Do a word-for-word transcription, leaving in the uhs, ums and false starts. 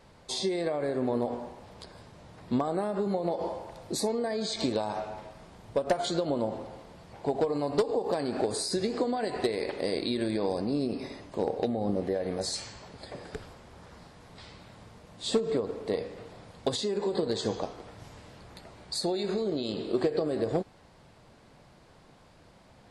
教えられるもの、学ぶもの、そんな意識が私どもの心のどこかにこう刷り込まれているようにこう思うのであります。宗教って教えることでしょうか。そういうふうに受け止めて